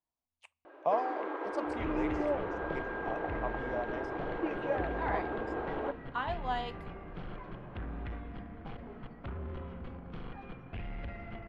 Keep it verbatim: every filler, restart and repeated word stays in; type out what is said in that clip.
Uh, it's up to you, ladies. I'll be uh, next. Alright. I like